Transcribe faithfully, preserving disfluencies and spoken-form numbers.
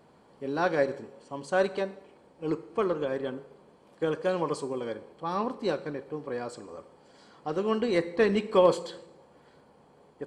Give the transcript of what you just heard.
എല്ലാ കാര്യത്തിനും സംസാരിക്കാൻ എളുപ്പമുള്ളൊരു കാര്യമാണ്, കേൾക്കാനും വളരെ സുഖമുള്ള കാര്യം, പ്രാവർത്തിയാക്കാൻ ഏറ്റവും പ്രയാസമുള്ളതാണ്. അതുകൊണ്ട് എറ്റ് എനി കോസ്റ്റ്